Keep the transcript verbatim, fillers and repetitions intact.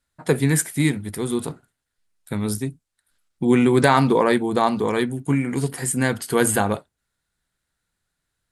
حتى في ناس كتير بتعوز قطط، فاهم قصدي؟ وال- وده عنده قرايبه وده عنده قرايبه، وكل القطط تحس انها بتتوزع بقى.